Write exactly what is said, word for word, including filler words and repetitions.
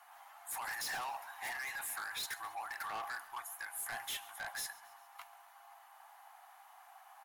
For his help, Henry the First rewarded Robert with the French Vexin.